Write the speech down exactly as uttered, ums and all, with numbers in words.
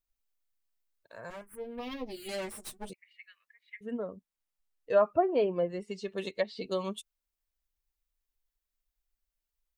Ave Maria, esse tipo de castigo eu nunca tive, não. Eu apanhei, mas esse tipo de castigo eu não tive.